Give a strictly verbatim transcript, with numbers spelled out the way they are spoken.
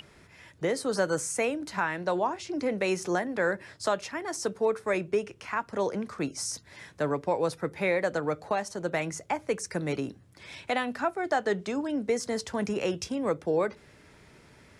This was at the same time the Washington-based lender saw China's support for a big capital increase. The report was prepared at the request of the bank's ethics committee. It uncovered that the Doing Business twenty eighteen report